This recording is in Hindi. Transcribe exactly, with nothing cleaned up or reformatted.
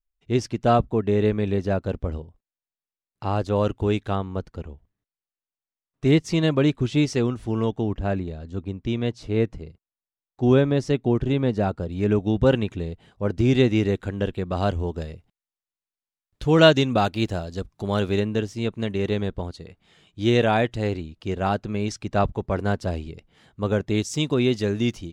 इस किताब को डेरे में ले जाकर पढ़ो। आज और कोई काम मत करो। तेजसी ने बड़ी खुशी से उन फूलों को उठा लिया जो गिनती में छह थे। कुएं में से कोठरी में जाकर ये लोग ऊपर निकले और धीरे धीरे खंडर के बाहर हो गए। थोड़ा दिन बाकी था जब कुंवर वीरेंद्र सिंह अपने डेरे में पहुंचे। ये राय ठहरी कि रात में इस किताब को पढ़ना चाहिए, मगर तेज सिंह को ये जल्दी थी